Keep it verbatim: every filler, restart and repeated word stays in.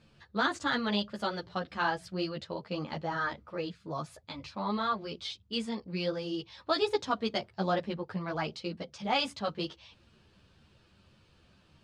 Last time Monique was on the podcast, we were talking about grief, loss and trauma, which isn't really, well, it is a topic that a lot of people can relate to, but today's topic